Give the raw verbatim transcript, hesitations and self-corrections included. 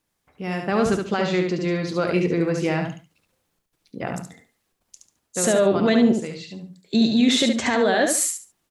Yeah, that was a pleasure to do as well. It, it was, yeah. Yeah. So when you should tell us